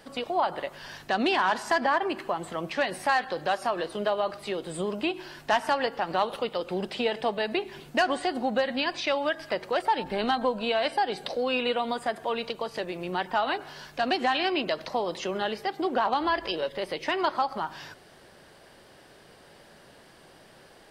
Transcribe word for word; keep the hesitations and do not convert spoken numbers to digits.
იყო ადრე და მე არსად არ მithქვამს რომ ჩვენ საერთოდ დასავლეთს უნდა ვაქციოთ ზურგი, დასავლეთთან გავწყვიტოთ ურთიერთობები და რუსეთს გუბერნიად შეუვერთ თეთქო. ეს არის დემაგოგია, ეს არის ტყუილი, რომელსაც პოლიტიკოსები მიმართავენ და მე ძალიან მინდა გთხოვოთ ჟურნალისტებს, ნუ გავამარტივებთ ესე ჩვენმა ხალხმა